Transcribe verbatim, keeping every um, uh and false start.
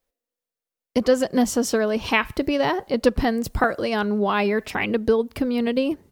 It doesn't necessarily have to be that. It depends partly on why you're trying to build community.